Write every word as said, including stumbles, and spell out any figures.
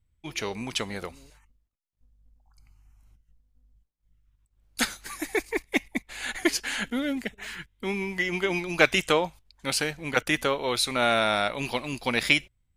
Mucho, mucho miedo. Un, un- un- un gatito, no sé, un gatito o es una, un, con- un conejito.